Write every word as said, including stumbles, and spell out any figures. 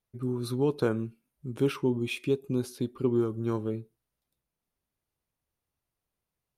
Było złotem, wyszłoby świetne z tej próby ogniowej.